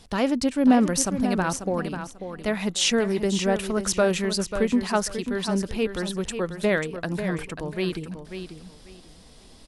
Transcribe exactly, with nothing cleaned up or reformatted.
Diva did remember did something remember about something hoarding. About hoarding. There had surely there had been surely dreadful been exposures of prudent housekeepers in the papers which were very uncomfortable reading. reading.